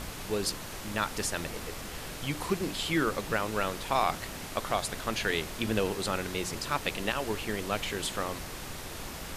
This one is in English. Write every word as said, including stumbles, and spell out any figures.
was not disseminated. You couldn't hear a ground round talk across the country, even though it was on an amazing topic. And now we're hearing lectures from